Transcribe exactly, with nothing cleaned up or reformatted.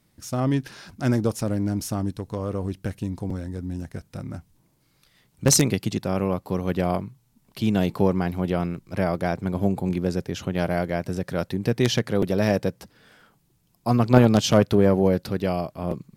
számít. Ennek dacára én nem számítok arra, hogy Peking komoly engedményeket tenne. Beszéljünk egy kicsit arról akkor, hogy a kínai kormány hogyan reagált, meg a hongkongi vezetés hogyan reagált ezekre a tüntetésekre. Ugye lehetett, annak nagyon nagy sajtója volt, hogy a, a